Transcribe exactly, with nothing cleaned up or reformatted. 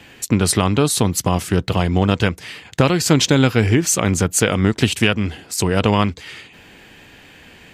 des Landes, und zwar für drei Monate. Dadurch sollen schnellere Hilfseinsätze ermöglicht werden, so Erdogan.